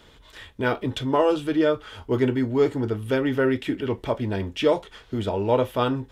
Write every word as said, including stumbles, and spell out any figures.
Now, in tomorrow's video, we're going to be working with a very, very cute little puppy named Jock, who's a lot of fun.